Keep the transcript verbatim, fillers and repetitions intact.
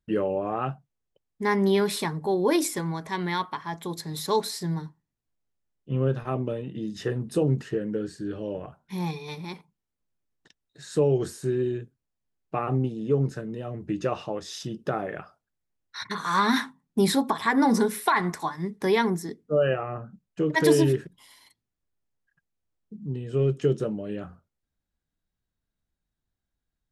有啊，那你有想过为什么他们要把它做成寿司吗？因为他们以前种田的时候啊，嘿，寿司把米用成那样比较好携带啊。啊，你说把它弄成饭团的样子，对啊，就那就是可以，你说就怎么样？